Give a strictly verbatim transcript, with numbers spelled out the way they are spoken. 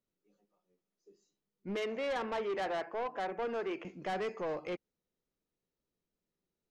Mende amaierarako karbonorik gabeko